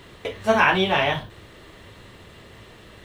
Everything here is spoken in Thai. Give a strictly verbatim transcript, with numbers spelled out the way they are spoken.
สถานีไหนอะ